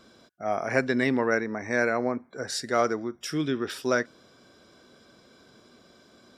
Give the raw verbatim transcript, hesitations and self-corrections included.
Uh, I had the name already in my head. I want a cigar that would truly reflect